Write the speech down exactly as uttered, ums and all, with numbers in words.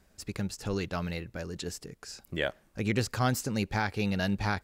This becomes totally dominated by logistics. Yeah. Like you're just constantly packing and unpacking